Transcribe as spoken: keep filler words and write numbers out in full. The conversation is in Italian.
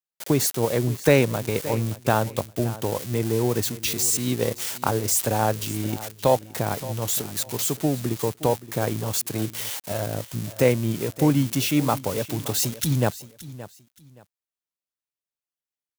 Questo è un tema che ogni tanto, appunto, nelle ore successive alle stragi tocca il nostro discorso pubblico, tocca i nostri eh, temi politici, ma poi appunto si inapp-